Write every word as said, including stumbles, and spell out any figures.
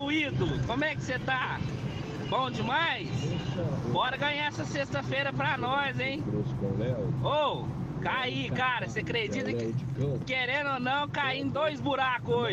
Ídolo, como é que você tá? Bom demais? Bora ganhar essa sexta-feira pra nós, hein? Ô, oh, caí, cara, você acredita que, querendo ou não, caí em dois buracos hoje.